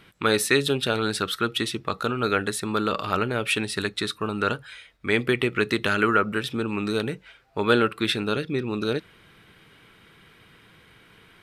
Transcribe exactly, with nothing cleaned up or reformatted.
మా SA zone ఛానల్ని subscribe చేసి పక్కనున్న గంట సింబల్లో ఆల్ అనే ఆప్షన్ని సెలెక్ట్ చేసుకోవడం ద్వారా మేము పెట్టే ప్రతి టాలీవుడ్ అప్డేట్స్ మీరు ముందుగానే మొబైల్ నోటిఫికేషన్ ద్వారా మీరు ముందుగానే